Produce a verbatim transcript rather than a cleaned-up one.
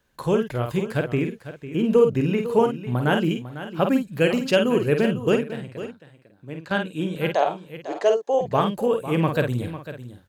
ᱠᱷᱚᱞ ᱴᱨᱟᱯᱷᱤᱠ ᱠᱷᱟᱹᱛᱤᱨ ᱤᱧ ᱫᱚ ᱫᱤल्ᱞᱤ ᱠᱷᱚᱱ ᱢᱟᱱᱟᱞᱤ ᱦᱟᱹᱵᱤᱡ ᱜᱟᱹᱰᱤ ᱪᱟᱹᱞᱩ ᱨᱮᱵᱮᱱ ᱵᱟᱹᱧ ᱛᱟᱦᱮᱸ ᱠᱟᱱᱟ, ᱢᱮᱱᱠᱷᱟᱱ ᱤᱧ ᱮᱴᱟᱜ ᱵᱤᱠᱚᱞᱯᱚ ᱵᱟᱝ ᱠᱚ ᱮᱢ ᱟᱠᱟᱫᱤᱧᱟ ᱾